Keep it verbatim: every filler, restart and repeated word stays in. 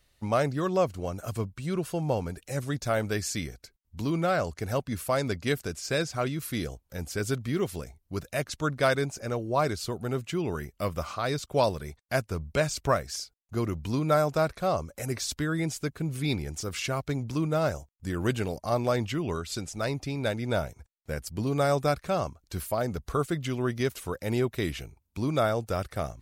Remind your loved one of a beautiful moment every time they see it. Blue Nile can help you find the gift that says how you feel and says it beautifully, with expert guidance and a wide assortment of jewelry of the highest quality at the best price. Go to Blue Nile dot com and experience the convenience of shopping Blue Nile, the original online jeweler since nineteen ninety-nine. That's Blue Nile dot com to find the perfect jewelry gift for any occasion. Blue Nile dot com.